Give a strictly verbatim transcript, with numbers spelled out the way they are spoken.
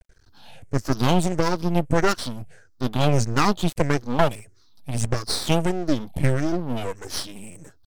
But for those involved in the production, the goal is not just to make money. It is about serving the Imperial War Machine.